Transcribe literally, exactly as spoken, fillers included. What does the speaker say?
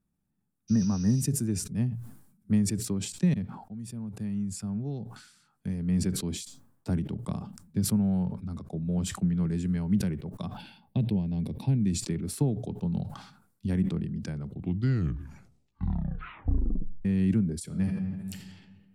めまあ、面接ですね。面接をしてお店の店員さんを、えー、面接をしたりとかで、そのなんかこう申し込みのレジュメを見たりとか、あとはなんか管理している倉庫とのやり取りみたいなことで、えー、いるんですよね。